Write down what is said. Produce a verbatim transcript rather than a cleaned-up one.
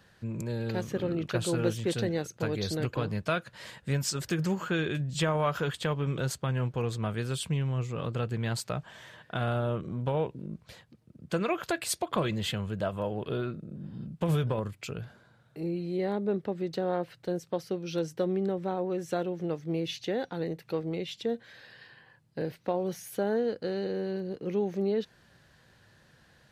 Kasy Rolniczego Kasy Ubezpieczenia Rolnicze, Społecznego. Tak jest, dokładnie tak. Więc w tych dwóch działach chciałbym z panią porozmawiać. Zacznijmy może od Rady Miasta, bo ten rok taki spokojny się wydawał, powyborczy. Ja bym powiedziała w ten sposób, że zdominowały zarówno w mieście, ale nie tylko w mieście, w Polsce również